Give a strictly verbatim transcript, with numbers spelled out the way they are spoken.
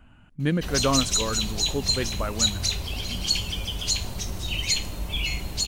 Mimicodonus gardens were cultivated by women.